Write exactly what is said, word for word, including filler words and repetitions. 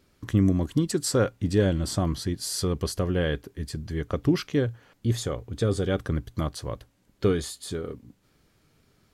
к нему магнитится, идеально сам сопоставляет эти две катушки, и все, у тебя зарядка на пятнадцать ватт. То есть